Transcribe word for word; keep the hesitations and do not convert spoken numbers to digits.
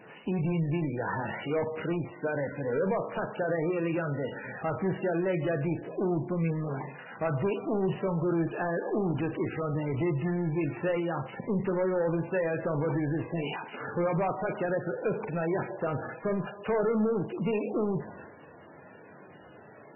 i din vilja, Herre. Jag prisar dig för det. Jag bara tackar dig, heligande, att du ska lägga ditt ord på min mun. Att det ord som går ut är ordet ifrån dig. Det du vill säga. Inte vad jag vill säga, utan vad du vill säga. Och jag bara tackar dig för öppna hjärtan som tar emot det ord